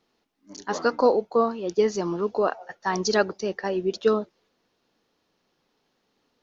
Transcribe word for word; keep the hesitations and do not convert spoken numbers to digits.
Avuga ko ubwo yageze mu rugo atangira guteka ibiryo